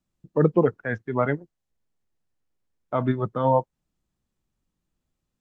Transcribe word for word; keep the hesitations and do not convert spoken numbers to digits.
पढ़ तो रखा है इसके बारे में। अभी बताओ आप।